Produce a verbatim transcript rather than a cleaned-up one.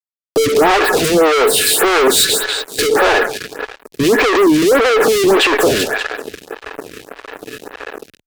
But God was first to pray. You can do more than what you pray.